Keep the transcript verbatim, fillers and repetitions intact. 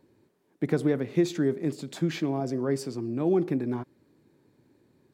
because we have a history of institutionalizing racism. No one can deny